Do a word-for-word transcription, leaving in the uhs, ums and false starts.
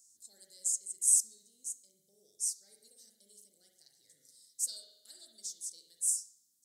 part of this is it's smoothies in bowls, right? We don't have anything like that here. So I love mission statements.